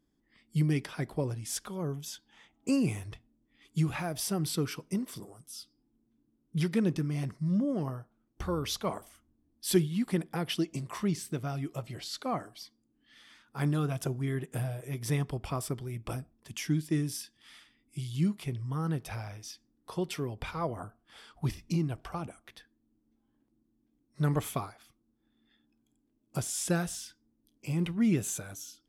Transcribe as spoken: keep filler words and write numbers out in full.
you make high quality scarves, and you have some social influence, you're going to demand more per scarf. So you can actually increase the value of your scarves. I know that's a weird uh, example possibly, but the truth is you can monetize cultural power within a product. Number five, assess and reassess